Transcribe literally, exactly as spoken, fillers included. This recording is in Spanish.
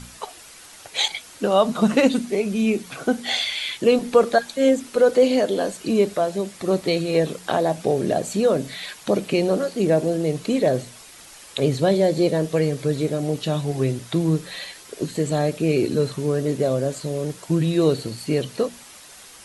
No va a poder seguir. Lo importante es protegerlas y de paso proteger a la población, porque no nos digamos mentiras. Eso allá llegan, por ejemplo, llega mucha juventud. Usted sabe que los jóvenes de ahora son curiosos, ¿cierto?